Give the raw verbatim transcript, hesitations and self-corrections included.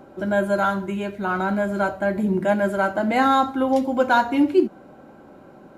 नजर आती है, फलाना नजर आता, ढिमका नजर आता। मैं आप लोगों को बताती हूँ कि